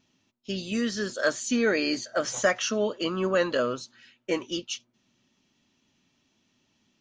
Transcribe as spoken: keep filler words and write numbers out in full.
He uses a series of sexual innuendos in each.